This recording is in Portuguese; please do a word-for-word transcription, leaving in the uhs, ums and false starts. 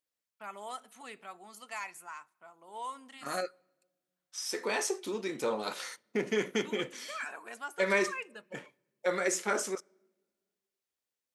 Pra Lon... Fui para alguns lugares lá. Para Londres. Ah, você conhece tudo, então, lá. Tudo? Cara, eu conheço bastante é mais, coisa, pô. É mais fácil você